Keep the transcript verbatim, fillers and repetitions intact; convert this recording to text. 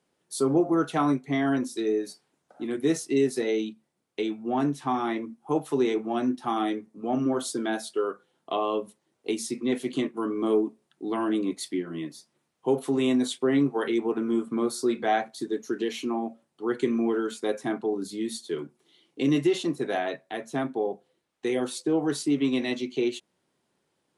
So what we're telling parents is, you know, this is a a one-time, hopefully a one-time, one more semester of a significant remote learning experience. Hopefully in the spring, we're able to move mostly back to the traditional brick and mortars that Temple is used to. In addition to that, at Temple, they are still receiving an education